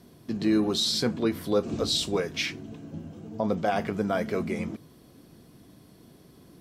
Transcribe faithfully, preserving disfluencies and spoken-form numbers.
to do was simply flip a switch on the back of the Nyko game.